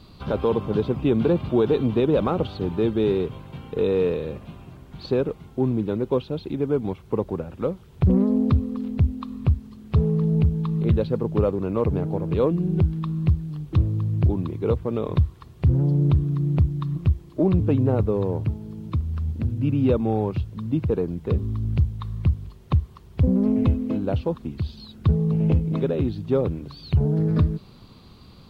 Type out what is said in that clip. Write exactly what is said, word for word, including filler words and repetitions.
catorce de septiembre puede, debe amarse, debe eh, ser un millón de cosas y debemos procurarlo. Ella se ha procurado un enorme acordeón, un micrófono, un peinado, diríamos, diferente. La Sophis, Grace Jones.